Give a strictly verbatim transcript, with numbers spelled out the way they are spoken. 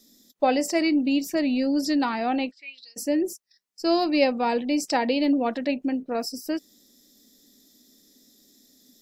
polystyrene beads are used in ion exchange resins. So we have already studied in water treatment processes.